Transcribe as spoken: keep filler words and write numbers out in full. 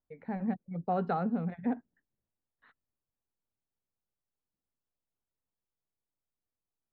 你看看这个包长什么样。